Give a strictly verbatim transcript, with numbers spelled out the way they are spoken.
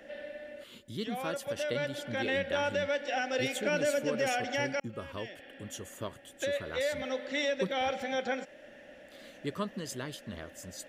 Jedenfalls verständigten wir ihn dahin, wir zogen es vor, das Hotel überhaupt und sofort zu verlassen. Und wir konnten es leichten Herzens